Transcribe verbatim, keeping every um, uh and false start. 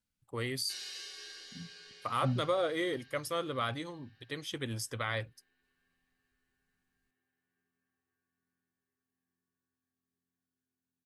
كويس. فقعدنا مم. بقى ايه الكام سنه اللي بعديهم بتمشي بالاستبعاد.